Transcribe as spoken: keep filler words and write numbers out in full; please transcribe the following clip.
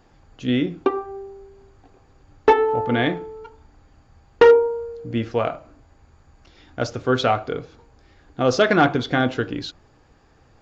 G, open A, B flat. That's the first octave. Now the second octave is kind of tricky.